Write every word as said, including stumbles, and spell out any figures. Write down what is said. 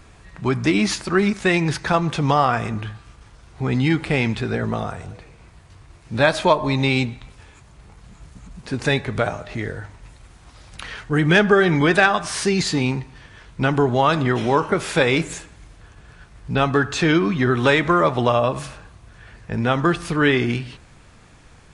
Would these three things come to mind when you came to their mind? That's what we need to think about here. Remembering without ceasing, number one, your work of faith. Number two, your labor of love. And number three,